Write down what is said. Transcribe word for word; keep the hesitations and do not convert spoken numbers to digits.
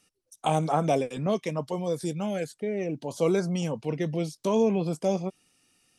And ándale, ¿no? Que no podemos decir: "No, es que el pozole es mío", porque, pues, todos los estados